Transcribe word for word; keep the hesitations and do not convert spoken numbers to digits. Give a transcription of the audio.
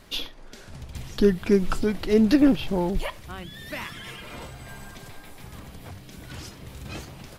Klik, klik, klik, interruption. I'm back.